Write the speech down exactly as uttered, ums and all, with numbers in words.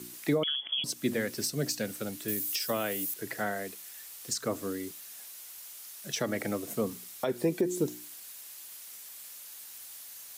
the audience must be there to some extent for them to try Picard, Discovery, and try to make another film. I think it's the